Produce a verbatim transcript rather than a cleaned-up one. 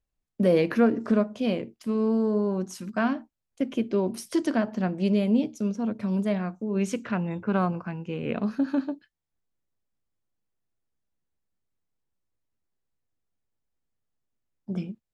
네, 그러, 그렇게 두 주가 특히 또 슈투트가트랑 뮌헨이 좀 서로 경쟁하고 의식하는 그런 관계예요. 네.